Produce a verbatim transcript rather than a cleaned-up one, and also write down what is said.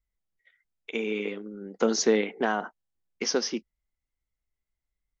Eh, entonces, nada, eso sí.